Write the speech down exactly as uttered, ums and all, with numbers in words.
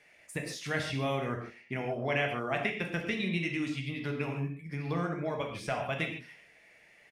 that stress you out, or, you know, or whatever. I think that the thing you need to do is you need to know, learn more about yourself. I think